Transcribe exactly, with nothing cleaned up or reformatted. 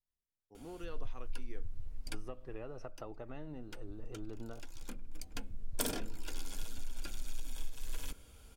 ومو رياضة حركية. بالظبط، رياضة ثابتة. وكمان ال ال ال